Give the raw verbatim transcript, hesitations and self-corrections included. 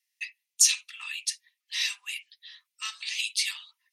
tabloid, nhywyn, amhleidiol,